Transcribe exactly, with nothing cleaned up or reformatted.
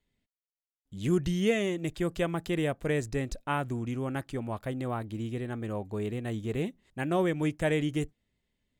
U D A nĩkĩo kĩama kĩrĩa president athurirwo nakĩo mwaka-inĩ wa ngiri igĩrĩ na mĩrongo ĩrĩ na igĩrĩ na nowe mũikarĩri gĩtĩ.